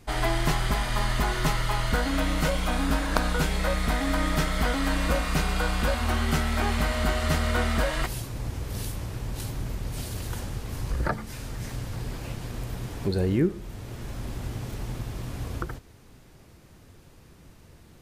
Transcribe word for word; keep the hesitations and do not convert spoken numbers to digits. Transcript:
Was that you?